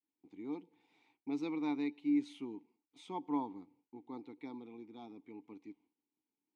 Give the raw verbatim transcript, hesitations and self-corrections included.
anterior, mas a verdade é que isso só prova o quanto a Câmara liderada pelo Partido